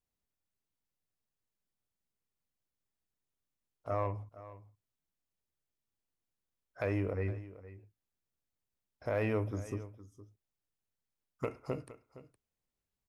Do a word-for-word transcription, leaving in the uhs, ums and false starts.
اه. ايوه ايوه. ايوه بالظبط.